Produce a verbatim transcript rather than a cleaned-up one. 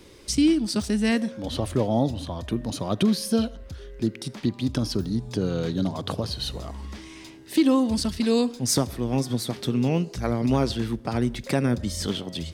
Si, bonsoir C Z. Bonsoir Florence, bonsoir à toutes, bonsoir à tous. Les petites pépites insolites, euh, il y en aura trois ce soir. Philo, bonsoir Philo. Bonsoir Florence, bonsoir tout le monde. Alors moi, je vais vous parler du cannabis aujourd'hui.